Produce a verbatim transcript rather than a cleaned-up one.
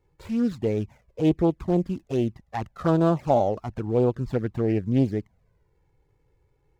Tuesday, April twenty-eighth at Kerner Hall at the Royal Conservatory of Music.